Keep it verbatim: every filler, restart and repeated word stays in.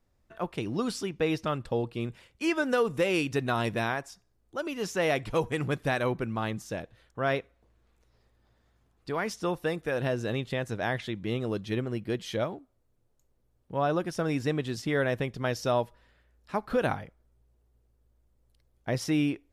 Okay, loosely based on Tolkien, even though they deny that, let me just say I go in with that open mindset, right? Do I still think that it has any chance of actually being a legitimately good show? Well, I look at some of these images here and I think to myself, how could I? I see